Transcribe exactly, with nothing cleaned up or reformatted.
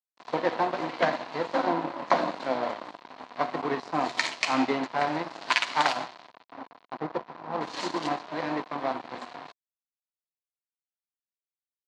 porque também essa é uma categorização ambiental, né? Ah, então, o estudo mais pleno também.